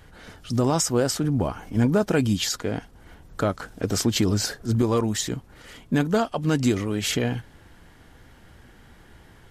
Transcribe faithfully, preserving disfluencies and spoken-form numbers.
ждала своя судьба. Иногда трагическая, как это случилось с Беларусью, иногда обнадеживающая.